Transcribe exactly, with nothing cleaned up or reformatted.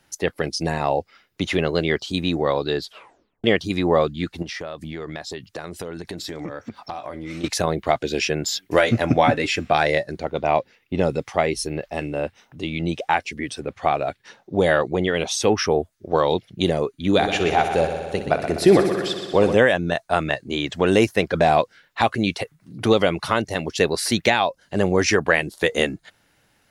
difference now between a linear T V world is linear T V world, you can shove your message down the throat of the consumer uh, on your unique selling propositions, right? And why they should buy it and talk about, you know, the price and, and the, the unique attributes of the product. Where when you're in a social world, you know, you actually have to think about the consumer first. What are their unmet, unmet needs? What do they think about? How can you t- deliver them content which they will seek out? And then where's your brand fit in?